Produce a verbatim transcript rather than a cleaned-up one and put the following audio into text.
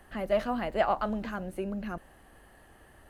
หายใจเข้าหายใจออกอ่ะมึงทำซิมึงทำ